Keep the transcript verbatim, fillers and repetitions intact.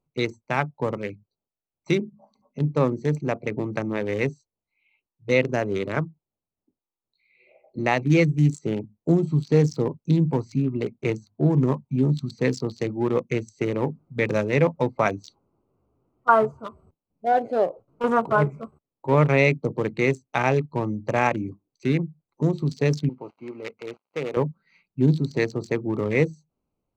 Está correcto, ¿sí? Entonces, la pregunta nueve es verdadera. La diez dice, un suceso imposible es uno y un suceso seguro es cero, ¿verdadero o falso? Falso. Falso. Eso es falso. Correcto, porque es al contrario, ¿sí? Un suceso imposible es cero y un suceso seguro es